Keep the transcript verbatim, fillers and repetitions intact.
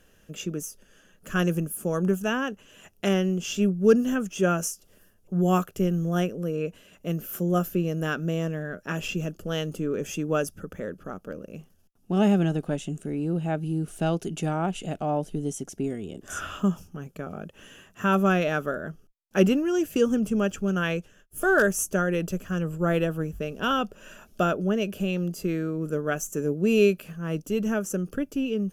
She was kind of informed of that, and she wouldn't have just walked in lightly and fluffy in that manner as she had planned to if she was prepared properly. Well, I have another question for you. Have you felt Josh at all through this experience? Oh my God. Have I ever? I didn't really feel him too much when I first started to kind of write everything up, but when it came to the rest of the week, I did have some pretty